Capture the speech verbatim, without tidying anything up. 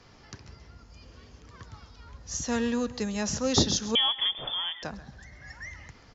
салют ты меня слышишь вы